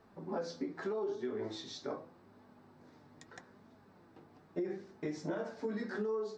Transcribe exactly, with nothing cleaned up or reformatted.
must be closed during systole. If it's not fully closed,